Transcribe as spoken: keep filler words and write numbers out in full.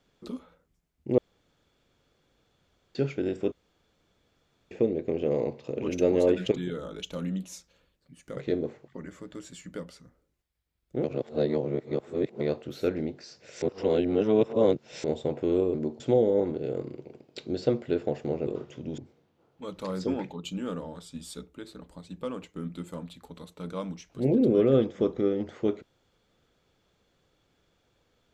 Toi? Non, sûr, je fais des photos d'iPhone, mais comme j'ai un très- j'ai Moi, le je te dernier conseille iPhone, d'acheter euh, d'acheter un Lumix. C'est une super ok, bah, faut- pour les photos, c'est superbe ça. non, j'ai un appareil orthographique, je regarde tout ça, Lumix. Franchement, je me pas, hein. Je pense un peu, euh, beaucoup doucement, hein, mais, euh, mais ça me plaît, franchement, j'adore tout douce. Ouais, t'as Ça me raison, on plaît. continue alors, hein, si ça te plaît, c'est leur principal, hein. Tu peux même te faire un petit compte Instagram où tu postes des Oui, trucs et voilà, une tout. fois que, une fois que